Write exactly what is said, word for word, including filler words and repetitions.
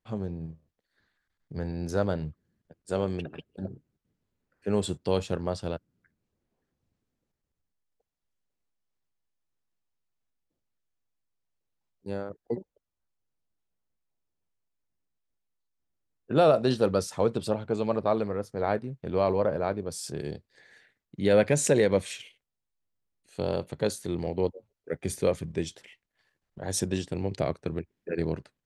من من زمن زمن من ألفين وستاشر مثلا. يا لا لا ديجيتال بس. حاولت بصراحة كذا مرة اتعلم الرسم العادي اللي هو على الورق العادي، بس يا بكسل يا بفشل. ففكست الموضوع ده، ركزت بقى في الديجيتال. بحس الديجيتال ممتع اكتر بالنسبة لي برضه.